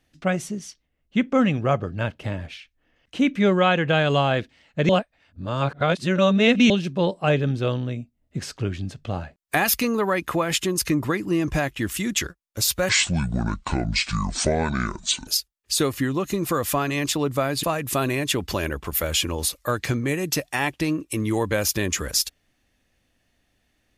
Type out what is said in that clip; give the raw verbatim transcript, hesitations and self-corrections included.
prices? You're burning rubber, not cash. Keep your ride or die alive at Mark Zero may be eligible items only. Exclusions apply. Asking the right questions can greatly impact your future, especially when it comes to your finances. So if you're looking for a financial advisor, financial planner professionals are committed to acting in your best interest.